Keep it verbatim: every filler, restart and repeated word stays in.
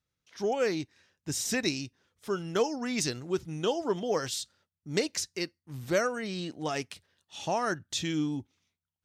destroy the city for no reason with no remorse makes it very like hard to